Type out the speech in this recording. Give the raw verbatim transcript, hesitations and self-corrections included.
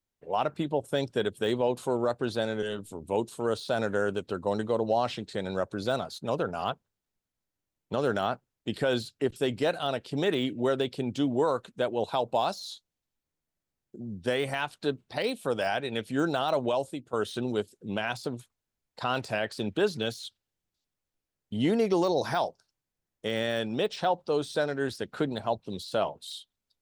A lot of people think that if they vote for a representative or vote for a senator, that they're going to go to Washington and represent us. No, they're not. No, they're not. Because if they get on a committee where they can do work that will help us, they have to pay for that. And if you're not a wealthy person with massive contacts in business, you need a little help. And Mitch helped those senators that couldn't help themselves.